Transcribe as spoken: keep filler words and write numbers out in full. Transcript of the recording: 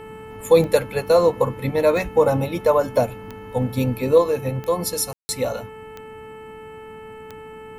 Fue interpretado por primera vez por Amelita Baltar, con quien quedó desde entonces asociada.